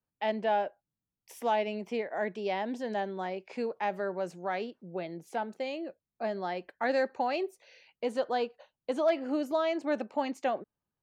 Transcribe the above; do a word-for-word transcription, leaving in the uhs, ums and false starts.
end up sliding into our D Ms, and then like whoever was right wins something. And like, are there points? Is it like is it like Whose Lines where the points don't